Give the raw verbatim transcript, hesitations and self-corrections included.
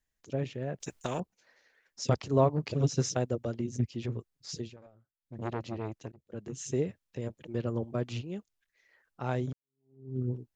trajeto e tal. Só que logo que você sai da baliza, que já- você já vira à direita ali para descer, tem a primeira lombadinha. Aí